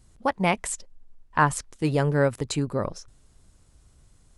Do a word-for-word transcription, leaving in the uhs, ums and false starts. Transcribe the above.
"What next?" asked the younger of the two girls.